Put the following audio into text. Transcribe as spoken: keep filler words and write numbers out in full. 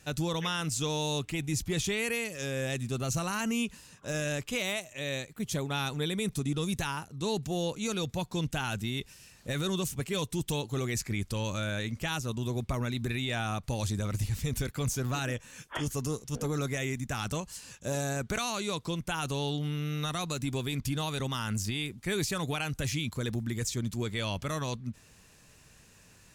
tuo romanzo Che dispiacere, eh, edito da Salani, eh, che è, eh, qui c'è una, un elemento di novità. Dopo, io le ho un po' contati, è venuto perché io ho tutto quello che hai scritto eh, in casa, ho dovuto comprare una libreria apposita praticamente per conservare tutto, tu, tutto quello che hai editato, eh, però io ho contato una roba tipo ventinove romanzi, credo che siano quarantacinque le pubblicazioni tue che ho, però no,